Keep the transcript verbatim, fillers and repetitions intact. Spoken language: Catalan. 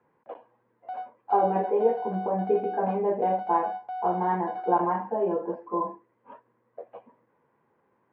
El martell es compon típicament de tres parts: el mànec, la maça i el tascó.